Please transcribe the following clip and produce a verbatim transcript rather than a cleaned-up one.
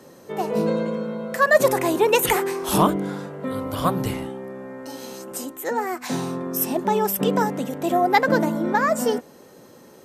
彼女とかいるんですか？は？なんで？実は先輩を好きだって言ってる女の子がいまして。